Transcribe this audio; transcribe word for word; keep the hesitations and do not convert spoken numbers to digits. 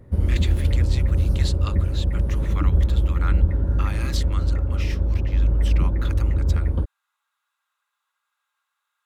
مےٚ چھِ فکر زِ وٕنیکِس ٲخرس پٮ۪ٹھ چھُ فروختس دوران آیاہس منٛز مشہوٗر چیزن ہُنٛد سٹاک ختم گژھان۔